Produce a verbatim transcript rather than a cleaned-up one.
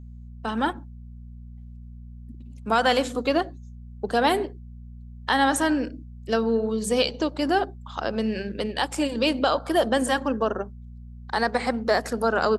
فاهمه؟ بقعد الفه كده. وكمان انا مثلا لو زهقت وكده خ- من من اكل البيت بقى وكده، بنزل اكل بره. انا بحب اكل بره قوي